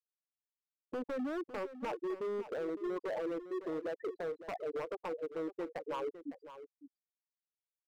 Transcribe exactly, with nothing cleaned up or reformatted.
Engineers can smart buildings and renewable energy to electric transport and water conservation technology.